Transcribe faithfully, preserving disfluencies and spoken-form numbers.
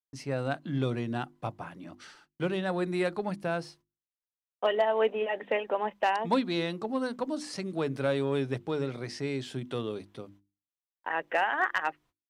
licenciada Lorena Papaño. Lorena, buen día, ¿cómo estás? Hola, buen día, Axel, ¿cómo estás? Muy bien, ¿cómo, cómo se encuentra hoy después del receso y todo esto? Acá, a